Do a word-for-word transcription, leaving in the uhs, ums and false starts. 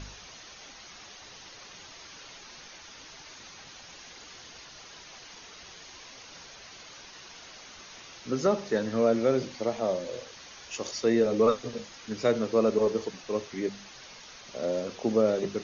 بالظبط، يعني هو الفاريز بصراحة شخصية، الواد من ساعة ما اتولد وهو بياخد بطولات كبيرة. آه، كوبا